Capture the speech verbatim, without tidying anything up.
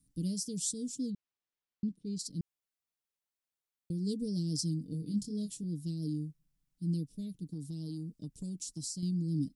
But as their social increased and their liberalizing or intellectual value and their practical value approached the same limit.